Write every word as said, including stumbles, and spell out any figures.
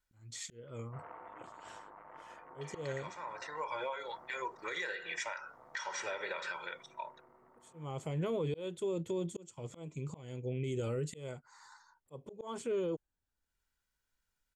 难吃，嗯。而且炒饭我听说好像要用要用隔夜的米饭炒出来味道才会好的。是吗？反正我觉得做做做炒饭挺考验功力的，而且呃不光是